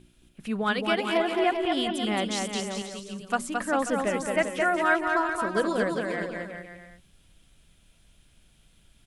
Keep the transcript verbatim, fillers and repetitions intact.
If you want to get ahead of the F P E's Majesty, you fussy curls had better set your alarm clocks a little earlier.